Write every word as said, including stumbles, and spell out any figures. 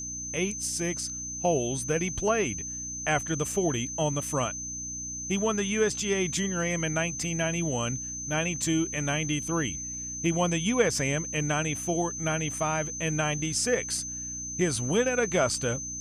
eighty-six holes that he played after the forty on the front. He won the U S G A Junior Am in nineteen ninety-one, ninety-two, and ninety-three. He won the U S Am in ninety-four, ninety-five, and ninety-six. His win at Augusta